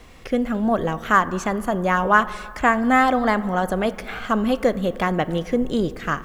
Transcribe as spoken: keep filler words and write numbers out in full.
ขึ้นทั้งหมดแล้วค่ะดิฉันสัญญาว่าครั้งหน้าโรงแรมของเราจะไม่ทำให้เกิดเหตุการณ์แบบนี้ขึ้นอีกค่ะ